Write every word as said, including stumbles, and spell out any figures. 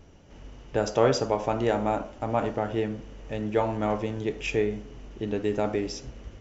There Are stories about Fandi Ahmad Ahmad Ibrahim and Yong Melvin Yik Chye in The Database